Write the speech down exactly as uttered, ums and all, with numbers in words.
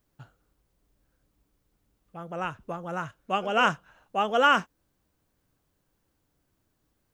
วางปะล่ะวางปะล่ะวางปะล่ะวางปะล่ะ